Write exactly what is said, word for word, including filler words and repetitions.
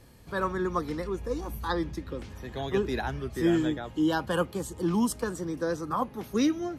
Pero me lo imaginé, ustedes ya saben, chicos. Sí, como que tirando, tirando sí, acá. Y ya, pero que lúzcanse y todo eso. No, pues fuimos.